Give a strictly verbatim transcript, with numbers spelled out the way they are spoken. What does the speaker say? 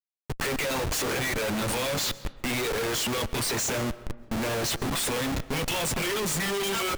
Aquela sorrida na voz e as uma posição nas percussões. Um aplauso para eles e